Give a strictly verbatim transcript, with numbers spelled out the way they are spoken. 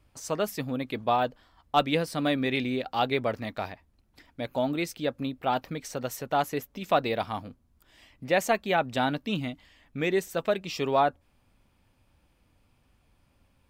सदस्य होने के बाद अब यह समय मेरे लिए आगे बढ़ने का है। मैं कांग्रेस की अपनी प्राथमिक सदस्यता से इस्तीफा दे रहा हूं। जैसा कि आप जानती हैं, मेरे सफ़र की शुरुआत